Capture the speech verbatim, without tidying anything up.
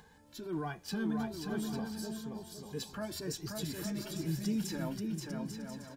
To the right terminal, right terminal. This process is too finicky and detailed. detailed.